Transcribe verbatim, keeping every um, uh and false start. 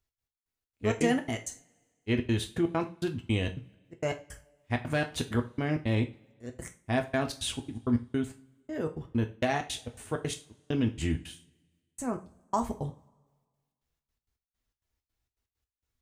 What's in it? It is two ounces of gin, half ounce of grape marinade, half ounce of sweet vermouth, Ew. and a dash of fresh lemon juice. Sounds awful.